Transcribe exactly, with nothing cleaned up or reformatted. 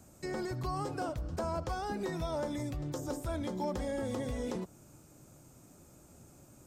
Likonda tabani gali sasa niko be